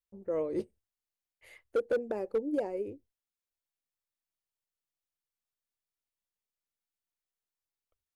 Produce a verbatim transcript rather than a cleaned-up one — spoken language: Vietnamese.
Rồi, tôi tin bà cũng vậy.